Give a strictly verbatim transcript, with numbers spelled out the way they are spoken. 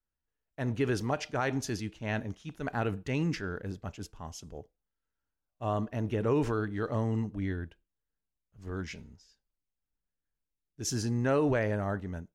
and give as much guidance as you can and keep them out of danger as much as possible. Um, and get over your own weird aversions. This is in no way an argument